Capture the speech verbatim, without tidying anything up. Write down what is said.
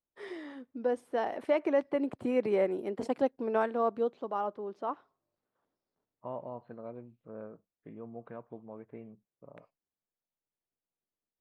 بس في أكلات تاني كتير، يعني أنت شكلك من النوع اللي هو بيطلب على طول، صح؟ اه اه، في الغالب آه، في اليوم ممكن اطلب مرتين.